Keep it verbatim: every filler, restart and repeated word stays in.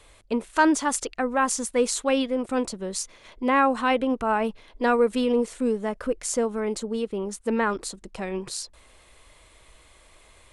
In fantastic arrases they swayed in front of us, now hiding by, now revealing through their quicksilver interweavings the mounts of the cones.